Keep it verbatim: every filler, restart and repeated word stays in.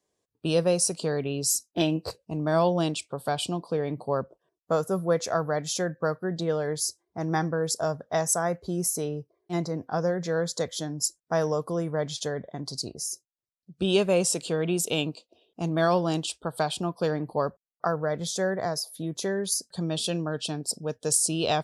B of A Securities, Incorporated, and Merrill Lynch Professional Clearing Corporation, both of which are registered broker-dealers and members of S I P C and in other jurisdictions by locally registered entities. B of A Securities, Incorporated and Merrill Lynch Professional Clearing Corporation are registered as futures commission merchants with the C F